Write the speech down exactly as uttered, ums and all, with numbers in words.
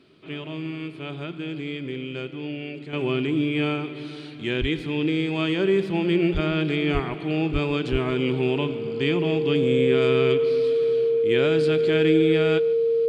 فهب لي من لدنك وليا يرثني ويرث من آل يعقوب واجعله رب رضيا. يا زكريا